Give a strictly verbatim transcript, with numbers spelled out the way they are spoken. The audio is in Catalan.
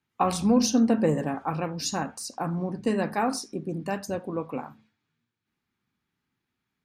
Els murs són de pedra, arrebossats amb morter de calç i pintats de color clar.